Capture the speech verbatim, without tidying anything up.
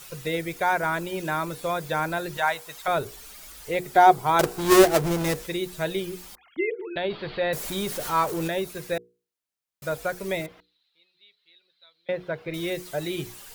देविका रानी नामसँ जानल जाइत छल, एकटा भारतीय अभिनेत्री छलीह। उन्नैस सए तीस आ उन्नैस सए दशकमे हिंदी फिल्म सभमे सक्रिय छलीह।